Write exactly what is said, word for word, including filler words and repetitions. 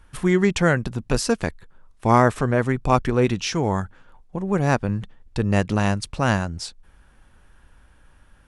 If we returned to the Pacific, far from every populated shore, what would happen to Ned Land's plans?